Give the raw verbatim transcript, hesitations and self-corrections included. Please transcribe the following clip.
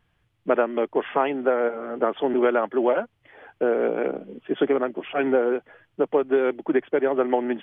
Mme Courchaine dans, dans son nouvel emploi. Euh, c'est sûr que Mme Courchaine n'a pas de, beaucoup d'expérience dans le monde